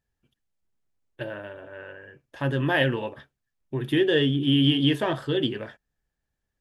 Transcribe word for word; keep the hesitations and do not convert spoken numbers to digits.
呃它的脉络吧，我觉得也也也算合理吧。